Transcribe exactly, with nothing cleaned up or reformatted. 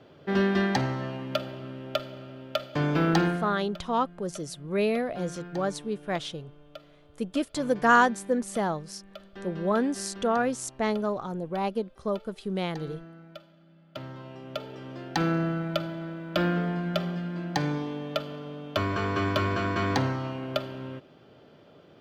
Fine talk was as rare as it was refreshing. The gift of the gods themselves, the one starry spangle on the ragged cloak of humanity.